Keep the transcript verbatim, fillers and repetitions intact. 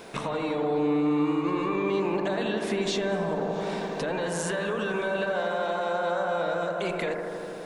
خير من ألف شهر تنزل الملائكة